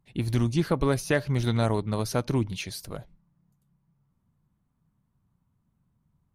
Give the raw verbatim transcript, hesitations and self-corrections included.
и в других областях международного сотрудничества.